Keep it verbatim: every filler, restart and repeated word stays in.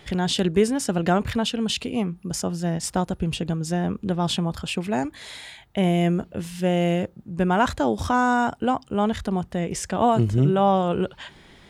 מבחינה של ביזנס, אבל גם מבחינה של משקיעים. בסוף זה סטארט-אפים, שגם זה דבר שמאוד חשוב להם. ובמהלך תערוכה, לא, לא נחתמות עסקאות, לא...